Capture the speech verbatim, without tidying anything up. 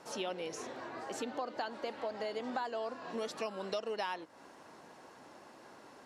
Es importante poner en valor nuestro mundo rural.